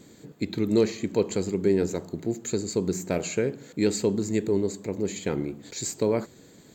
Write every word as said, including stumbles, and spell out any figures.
i trudności podczas robienia zakupów przez osoby starsze i osoby z niepełnosprawnościami. Przy stołach